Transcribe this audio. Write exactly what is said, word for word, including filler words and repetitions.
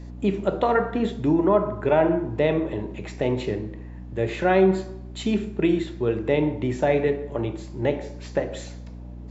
If authorities do not grant them an extension, the shrine's chief priest will then decide on its next steps.